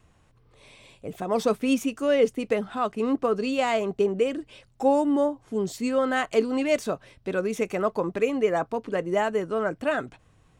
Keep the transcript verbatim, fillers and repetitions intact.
El famoso físico Stephen Hawking podría entender cómo funciona el universo, pero dice que no comprende la popularidad de Donald Trump.